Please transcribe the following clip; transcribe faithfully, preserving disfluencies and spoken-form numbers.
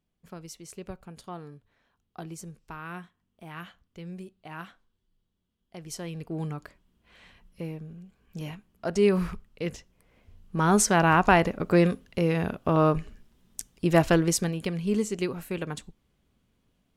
For hvis vi slipper kontrollen, og ligesom bare er dem vi er, er vi så egentlig gode nok. Øhm, ja, og det er jo et meget svært arbejde at gå ind, øh, og i hvert fald hvis man igennem hele sit liv har følt, at man skulle